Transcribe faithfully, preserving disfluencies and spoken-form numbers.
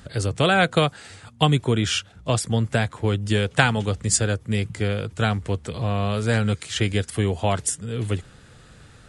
ez a találka, amikor is azt mondták, hogy támogatni szeretnék Trumpot az elnökségért folyó harc, vagy